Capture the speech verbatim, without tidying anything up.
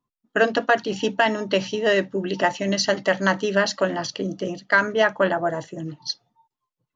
Pronto participa en un tejido de publicaciones alternativas con las que intercambia colaboraciones.